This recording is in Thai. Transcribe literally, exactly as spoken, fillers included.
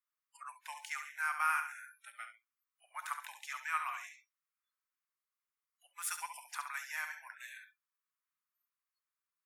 ขนมโตเกียวที่หน้าบ้านแต่แบบผมว่าทำโตเกียวไม่อร่อยผมรู้สึกว่าผมทำอะไรแย่ไปหมดเลย